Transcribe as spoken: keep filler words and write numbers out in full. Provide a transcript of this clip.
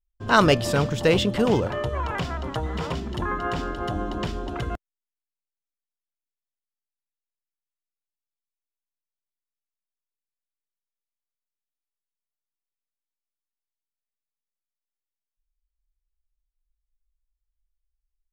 I'll make you some crustacean cooler.